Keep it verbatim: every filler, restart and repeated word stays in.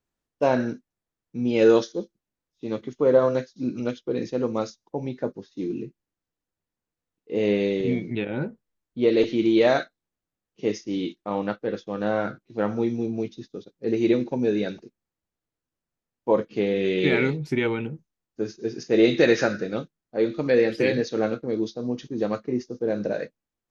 tan miedoso, sino que fuera una, ex- una experiencia lo más cómica posible. Eh, Mm, ya. y elegiría que si a una persona que fuera muy, muy, muy chistosa, elegiría un comediante, porque Claro, sería bueno. pues, es- sería interesante, ¿no? Hay un comediante Sí. venezolano que me gusta mucho que se llama Christopher Andrade.